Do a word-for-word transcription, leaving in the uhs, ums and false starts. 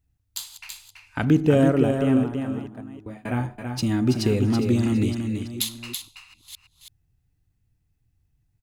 Abitero latin wera ceng abicel ma bino ni.